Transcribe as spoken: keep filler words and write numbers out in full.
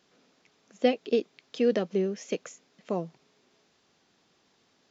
Z eight Q W six four